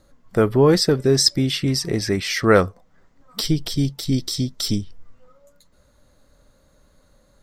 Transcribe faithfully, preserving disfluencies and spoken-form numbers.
The voice of this species is a shrill "kee-kee-kee-kee-kee".